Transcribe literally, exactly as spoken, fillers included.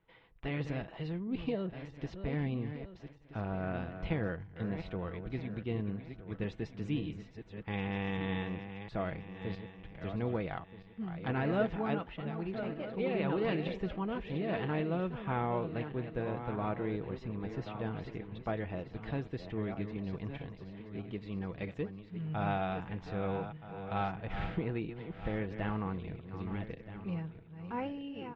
There's a there's a real despairing uh, terror in this story, because you begin with there's this disease, and sorry, there's there's no way out. And I love one option. Would you take it? Yeah, yeah, well, yeah. There's just this one option. Yeah, and I love how, like with the the lottery or Singing My Sister Down, or Escape from Spiderhead, because the story gives you no entrance, it gives you no exit, uh, and so uh, it really bears down on you as you read it. Yeah. I